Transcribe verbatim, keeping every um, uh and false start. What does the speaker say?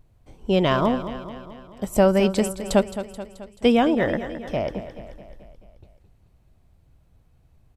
you know? You know? So they so just they took, took, took, took the younger, the younger kid. kid.